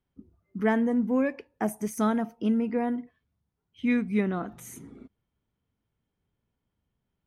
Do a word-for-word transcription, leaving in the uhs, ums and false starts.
Brandenburg as the son of immigrant Huguenots.